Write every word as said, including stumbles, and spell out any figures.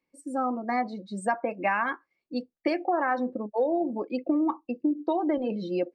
precisando, né, de desapegar e ter coragem para o novo e com e com toda a energia.